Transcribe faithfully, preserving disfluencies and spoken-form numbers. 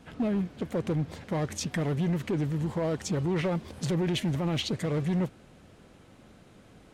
No i to potem po akcji karabinów, kiedy wybuchła akcja Burza, zdobyliśmy dwanaście karabinów.